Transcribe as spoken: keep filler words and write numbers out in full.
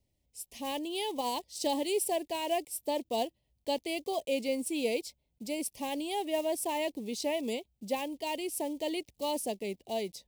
स्थानीय वा शहरी सरकारक स्तर पर कतेको एजेंसी अछि जे स्थानीय व्यवसायक विषयमे जानकारी सङ्कलित कऽ सकैत अछि।